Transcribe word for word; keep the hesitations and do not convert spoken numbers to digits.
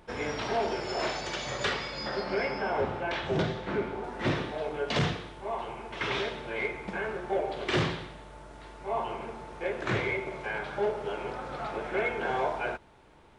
In qualifying, the train now at platform two, orders Farnham, Bentley and Portland. Farnham, Bentley and Portland, the train now at